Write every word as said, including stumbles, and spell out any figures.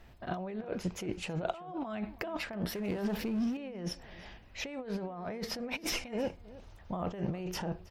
And we looked at each other. Oh my gosh, we haven't seen each other for years. She was the one I used to meet in. Well, I didn't meet her.